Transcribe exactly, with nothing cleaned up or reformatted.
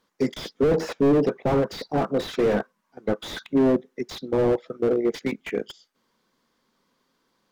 It split through the planet's atmosphere and obscured its more familiar features.